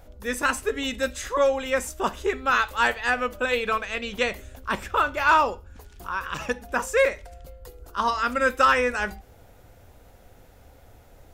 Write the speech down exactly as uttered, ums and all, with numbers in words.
This has to be the trolliest fucking map I've ever played on any game. I can't get out. I, I, that's it. I'll, I'm gonna die in. I've